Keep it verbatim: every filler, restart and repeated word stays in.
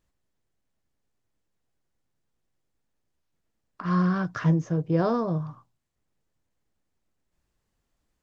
아, 간섭이요?